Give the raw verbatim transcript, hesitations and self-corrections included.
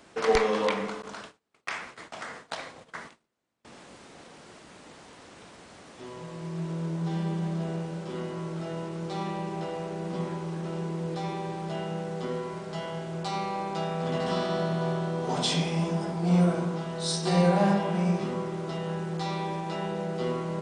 Watching the mirror stare at me,